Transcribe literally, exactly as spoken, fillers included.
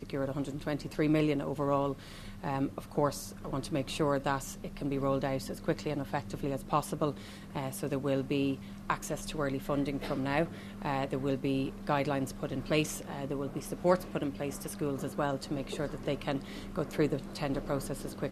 You're at one hundred twenty-three million overall. Um, of course, I want to make sure that it can be rolled out as quickly and effectively as possible. Uh, so there will be access to early funding from now. Uh, there will be guidelines put in place. Uh, there will be supports put in place to schools as well to make sure that they can go through the tender process as quickly.